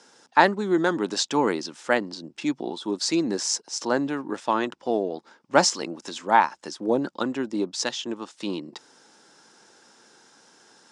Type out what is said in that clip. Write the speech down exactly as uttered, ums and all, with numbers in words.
And we remember the stories of friends and pupils who have seen this slender, refined Pole wrestling with his wrath as one under the obsession of a fiend.